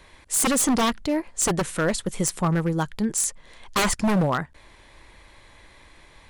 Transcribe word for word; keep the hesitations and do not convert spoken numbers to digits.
"Citizen Doctor," said the first with his former reluctance, "ask no more.